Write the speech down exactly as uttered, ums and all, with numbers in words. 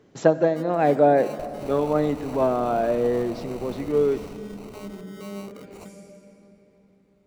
Sometimes, you know, I got no money to buy Singapore cigarette.